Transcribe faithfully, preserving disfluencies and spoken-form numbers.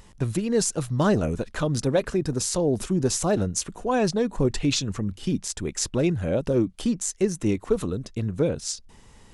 The Venus of Milo that comes directly to the soul through the silence requires no quotation from Keats to explain her, though Keats is the equivalent in verse.